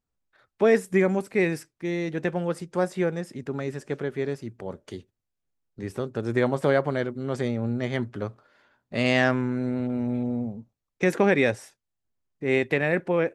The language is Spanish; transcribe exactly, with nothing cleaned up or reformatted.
Pues digamos que es que yo te pongo situaciones y tú me dices qué prefieres y por qué. ¿Listo? Entonces, digamos, te voy a poner, no sé, un ejemplo. Em, ¿qué escogerías? Eh, ¿tener el poder?